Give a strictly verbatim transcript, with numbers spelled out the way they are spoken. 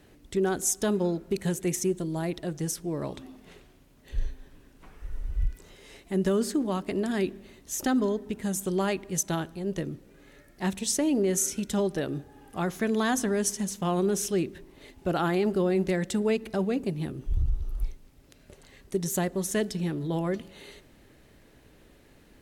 Do not stumble because they see the light of this world. And those who walk at night stumble because the light is not in them. After saying this, he told them, our friend Lazarus has fallen asleep, but I am going there to wake, awaken him. The disciples said to him, Lord,